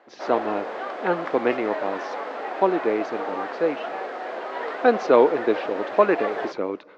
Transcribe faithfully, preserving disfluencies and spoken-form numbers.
summer, and for many of us, holidays and relaxation. And so in this short holiday episode,